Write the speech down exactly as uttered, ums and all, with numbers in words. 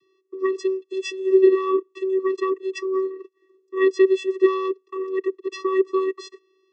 Writing each unit out, can you write out each one? I'd say that you've got, I don't know, like a, a triplex